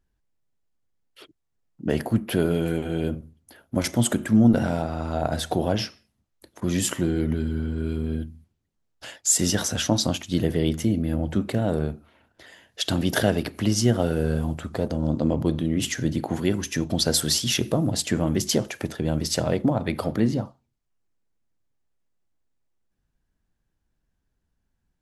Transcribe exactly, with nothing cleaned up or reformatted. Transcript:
Bah écoute, euh, moi je pense que tout le monde a, a ce courage. Faut juste le, le saisir sa chance, hein, je te dis la vérité. Mais en tout cas, euh, je t'inviterai avec plaisir, euh, en tout cas dans, dans ma boîte de nuit, si tu veux découvrir ou si tu veux qu'on s'associe, je sais pas, moi, si tu veux investir, tu peux très bien investir avec moi, avec grand plaisir.